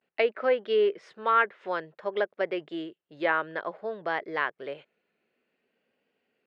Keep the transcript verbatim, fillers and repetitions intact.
ꯑꯩꯈꯣꯏꯒꯤ ꯁ꯭ꯃꯥꯔꯠꯐꯣꯟ ꯊꯣꯛꯂꯛꯄꯗꯒꯤ ꯌꯥꯝꯅ ꯑꯍꯣꯡꯕ ꯂꯥꯛꯂꯦ꯫